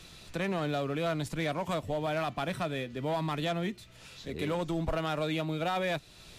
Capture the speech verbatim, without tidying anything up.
estreno en la Euroliga en Estrella Roja, que jugaba, era la pareja de, de Boban Marjanovic, sí. eh, que luego tuvo un problema de rodilla muy grave.